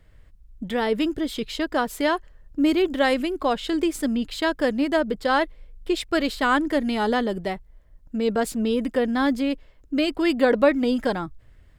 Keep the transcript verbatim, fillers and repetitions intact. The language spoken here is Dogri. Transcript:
ड्राइविंग प्रशिक्षक आसेआ मेरे ड्राइविंग कौशल दी समीक्षा करने दा बिचार किश परेशान करने आह्‌ला लगदा ऐ। में बस्स मेद करनां जे में कोई गड़बड़ नेईं करां।